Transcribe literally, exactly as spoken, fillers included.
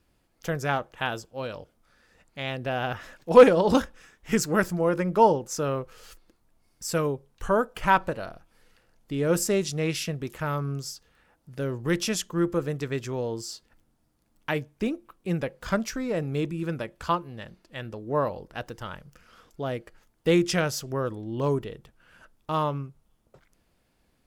turns out has oil. And uh, oil is worth more than gold. So, so per capita, the Osage Nation becomes the richest group of individuals, I think, in the country and maybe even the continent and the world at the time. Like, they just were loaded. Um,